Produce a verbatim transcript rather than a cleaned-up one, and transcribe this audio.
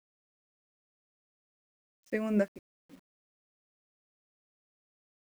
Segunda fila.